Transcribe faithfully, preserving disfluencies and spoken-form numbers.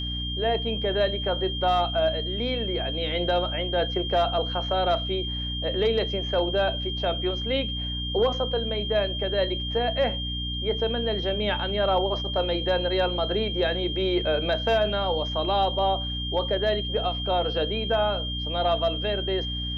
لكن كذلك ضد ليل يعني عند عند تلك الخسارة في ليلة سوداء في الشامبيونز ليج. وسط الميدان كذلك تائه، يتمنى الجميع أن يرى وسط ميدان ريال مدريد يعني بمثانة وصلابة وكذلك بأفكار جديدة. سنرى فالفيردي